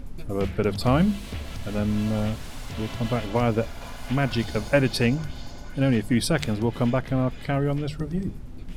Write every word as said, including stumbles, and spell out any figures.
have a bit of time, and then uh, we'll come back via the magic of editing. In only a few seconds, we'll come back and I'll carry on this review.